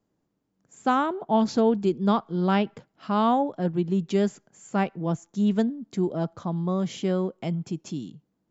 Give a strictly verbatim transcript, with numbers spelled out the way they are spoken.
some also did not like how a religious site was given to a commercial entity